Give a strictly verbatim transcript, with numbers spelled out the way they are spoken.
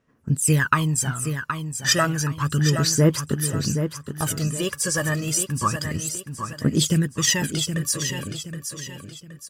und sehr einsam. Sehr einsam. Schlangen sind pathologisch selbstbezogen, selbstbezogen, auf dem Weg zu seiner nächsten Beute ist. Und ich damit beschäftigt bin zu leben.